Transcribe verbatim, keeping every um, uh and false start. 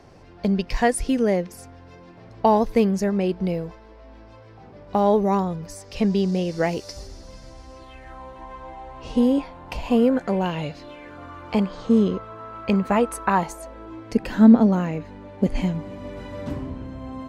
and because he lives, all things are made new. All wrongs can be made right. He came alive, and he invites us to come alive with him.